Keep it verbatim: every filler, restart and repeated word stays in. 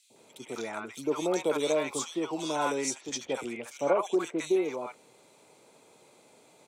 tutoriali. Il documento arriverà in Consiglio Comunale il sedici aprile. Farò quel che devo